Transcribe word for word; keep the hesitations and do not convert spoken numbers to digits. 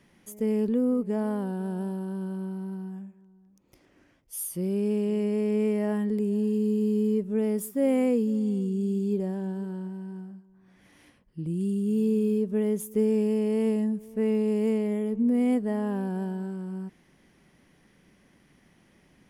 este lugar. Sean libres de ira, libres de enfermedad.